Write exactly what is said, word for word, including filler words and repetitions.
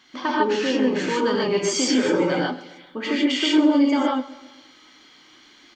它不是你说的那个汽水味的，我是吃过那个叫